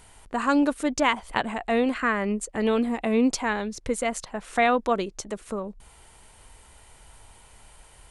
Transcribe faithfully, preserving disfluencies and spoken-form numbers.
The hunger for death at her own hands and on her own terms possessed her frail body to the full.